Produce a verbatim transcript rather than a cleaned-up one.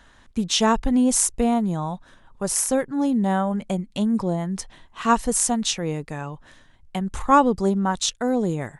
The Japanese Spaniel was certainly known in England half a century ago, and probably much earlier.